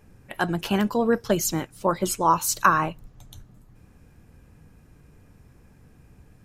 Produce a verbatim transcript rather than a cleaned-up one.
a mechanical replacement for his lost eye.